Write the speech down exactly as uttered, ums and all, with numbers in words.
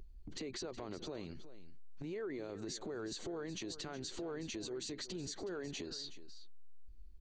takes up on a plane. The area of the square is four inches times four inches or sixteen square inches.